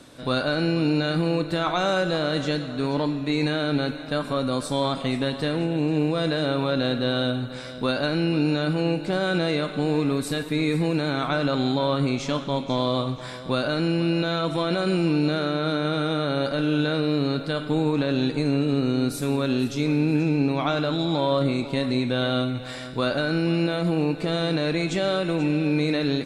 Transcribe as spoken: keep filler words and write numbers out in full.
وأنه تعالى جد ربنا ما اتخذ صاحبة ولا ولدا وأنه كان يقول سفيهنا على الله شططا وأنا ظننا أن لن تقول الإنس والجن على الله كذبا وأنه كان رجال من